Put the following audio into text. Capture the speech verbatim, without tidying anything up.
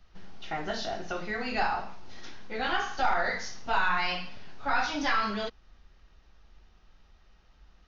transition. So here we go. You're going to start by crouching down really